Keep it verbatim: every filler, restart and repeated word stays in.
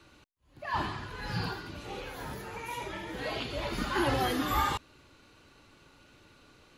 I won.